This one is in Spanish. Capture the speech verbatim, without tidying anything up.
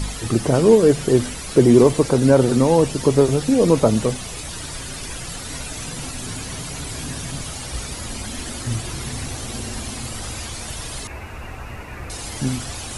complicado? ¿Es, es peligroso caminar de noche, cosas así, o no tanto?